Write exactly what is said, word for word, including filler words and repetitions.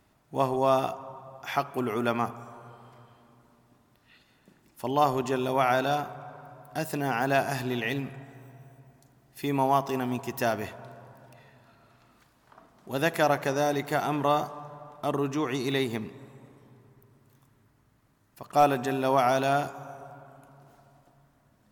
وهو حق العلماء. فالله جل وعلا أثنى على أهل العلم في مواطن من كتابه، وذكر كذلك أمر الرجوع إليهم، فقال جل وعلا: